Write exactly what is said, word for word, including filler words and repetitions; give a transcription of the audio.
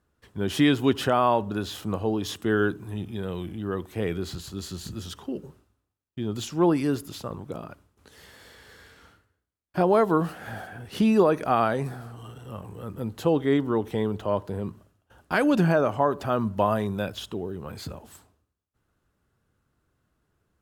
You know, she is with child, but it's from the Holy Spirit. You know, you're okay. This is this is this is cool. You know, this really is the Son of God. However, he, like I, um, until Gabriel came and talked to him, I would have had a hard time buying that story myself.